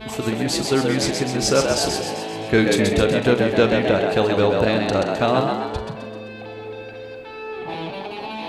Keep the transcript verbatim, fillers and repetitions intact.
For the use of their music in this episode, go to w w w dot kelly bell band dot com